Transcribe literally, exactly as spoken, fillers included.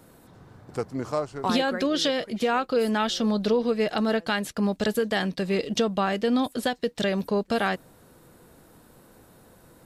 Я дуже дякую нашому другові, американському президентові Джо Байдену, за підтримку операції.